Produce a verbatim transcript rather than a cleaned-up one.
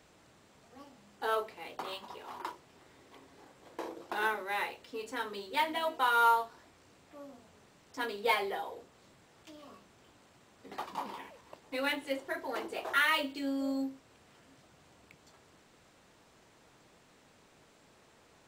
Okay, thank you. Alright, can you tell me yellow ball? Tell me yellow. Okay. Who wants this purple one? Say, I do.